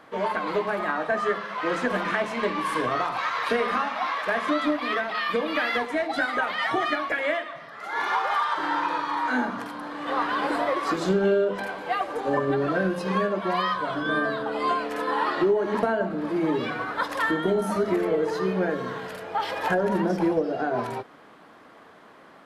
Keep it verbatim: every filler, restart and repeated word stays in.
我嗓子都快哑了，但是我是很开心的一次，好不好？所以康，来说出你的勇敢的、坚强的获奖感言。嗯、其实，呃，我们有今天的光环呢，有我一半的努力，有公司给我的机会，还有你们给我的爱。